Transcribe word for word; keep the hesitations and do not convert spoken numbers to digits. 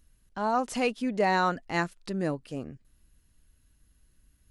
I'll take you down after milking.